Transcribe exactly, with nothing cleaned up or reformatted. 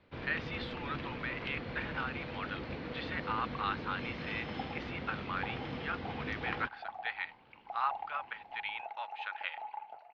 ایسی صورتوں میں ایک تہدھاری ماڈل جسے آپ آسانی سے کسی الماری یا کونے میں رکھ سکتے ہیں آپ کا بہترین آپشن ہے۔